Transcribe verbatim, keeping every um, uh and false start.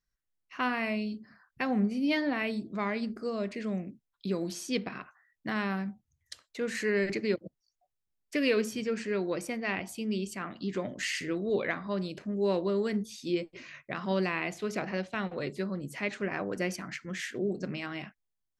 嗨，哎，我们今天来一玩儿一个这种游戏吧。那就是这个游这个游戏就是我现在心里想一种食物，然后你通过问问题，然后来缩小它的范围，最后你猜出来我在想什么食物，怎么样呀？